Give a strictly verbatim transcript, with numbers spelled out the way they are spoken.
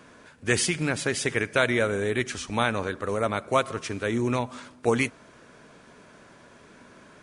Designa a secretaria de Derechos Humanos del programa cuatrocientos ochenta y uno, Política